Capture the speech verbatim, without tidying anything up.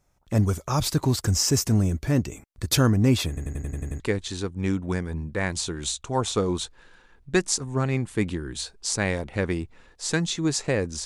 And with obstacles consistently impending, determination. Sketches of nude women, dancers, torsos, bits of running figures, sad, heavy, sensuous heads,